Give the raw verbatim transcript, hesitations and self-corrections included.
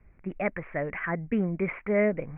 The episode had been disturbing.